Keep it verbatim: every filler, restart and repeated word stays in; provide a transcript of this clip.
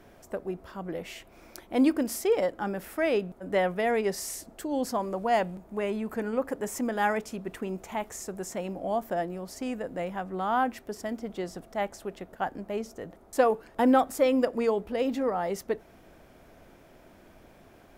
that we publish. And you can see it, I'm afraid. There are various tools on the web where you can look at the similarity between texts of the same author, and you'll see that they have large percentages of text which are cut and pasted. So I'm not saying that we all plagiarize, but